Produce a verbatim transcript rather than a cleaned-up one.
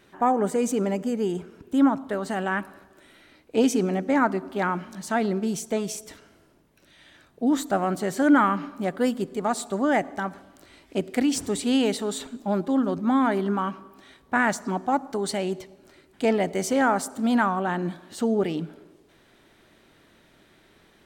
Pauluse esimene kiri Timoteusele, esimene peatükk ja salm viisteist. Ustav on see sõna ja kõigiti vastuvõetav, et Kristus Jeesus on tulnud maailma päästma patuseid, kellede seast mina olen suurim.